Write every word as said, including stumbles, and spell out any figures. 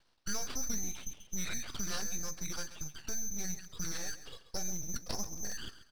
L'orthophonie, mais jusque-là d'une intégration familiale scolaire en milieu ordinaire.